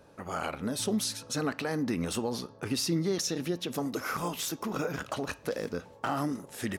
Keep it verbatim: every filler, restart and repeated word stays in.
waren. Hè. Soms zijn dat kleine dingen, zoals een gesigneerd servetje van de grootste coureur aller tijden aan Philippe